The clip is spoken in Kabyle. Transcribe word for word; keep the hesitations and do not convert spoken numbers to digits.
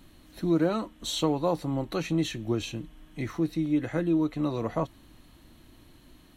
Tura ssawḍeɣ tmenṭac n yiseggasen, ifut-iyi lḥal iwakken ad ruḥeɣ.